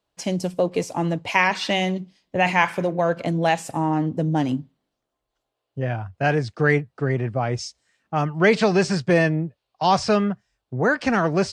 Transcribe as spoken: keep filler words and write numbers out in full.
tend to focus on the passion that I have for the work and less on the money. Yeah, that is great, great advice. Um, Rachel, this has been awesome. Where can our listeners